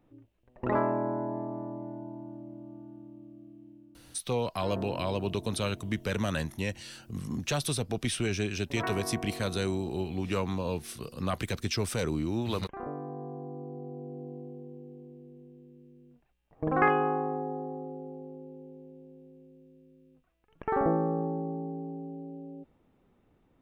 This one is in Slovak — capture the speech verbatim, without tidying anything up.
Alebo, alebo dokonca akoby permanentne. Často sa popisuje, že, že tieto veci prichádzajú ľuďom v, napríklad keď šoferujú, lebo